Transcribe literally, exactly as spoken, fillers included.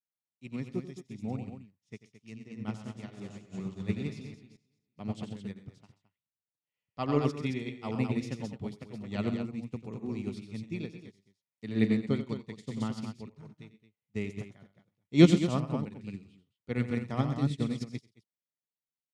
y nuestro testimonio se extiende más allá de los muros de la iglesia. Vamos a entender el pasaje. Pablo lo escribe a una iglesia compuesta, como ya lo hemos visto, por judíos y gentiles, el elemento del contexto más importante de esta carta. Ellos estaban convertidos, pero enfrentaban tensiones